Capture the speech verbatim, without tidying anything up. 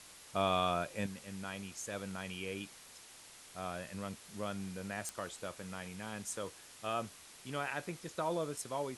uh, in in ninety-seven, ninety-eight, uh, and run run the NASCAR stuff in ninety-nine. So um, you know, I think just all of us have always